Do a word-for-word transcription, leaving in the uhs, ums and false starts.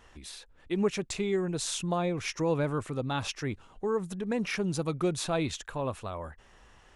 in which a tear and a smile strove ever for the mastery, were of the dimensions of a good-sized cauliflower.